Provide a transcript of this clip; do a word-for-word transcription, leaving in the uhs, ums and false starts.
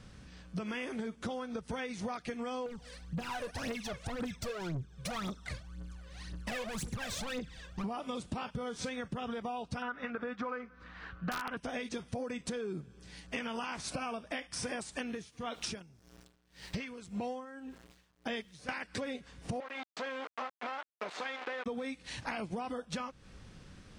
The man who coined the phrase rock and roll died at the age of forty-two, drunk. Elvis Presley, the most popular singer probably of all time individually, died at the age of forty-two in a lifestyle of excess and destruction. He was born exactly forty-two, the same day of the week as Robert Johnson.